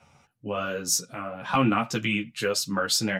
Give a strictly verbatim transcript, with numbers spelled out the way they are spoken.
was uh, how not to be just mercenary